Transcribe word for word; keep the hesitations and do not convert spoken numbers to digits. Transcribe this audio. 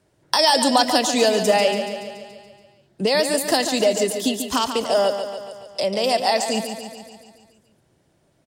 I gotta do my country of the day. There's this country that just keeps popping up, and they have actually